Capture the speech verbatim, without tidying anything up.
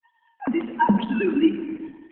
And it's absolutely